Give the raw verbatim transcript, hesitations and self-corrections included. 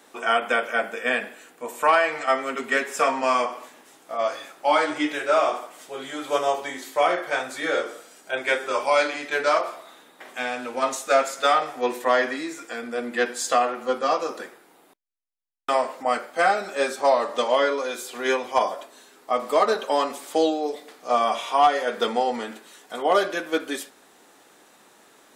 Add that at the end. For frying, I'm going to get some uh, uh, oil heated up. We'll use one of these fry pans here and get the oil heated up, and once that's done, we'll fry these and then get started with the other thing. Now my pan is hot, the oil is real hot. I've got it on full uh, high at the moment, and what I did with this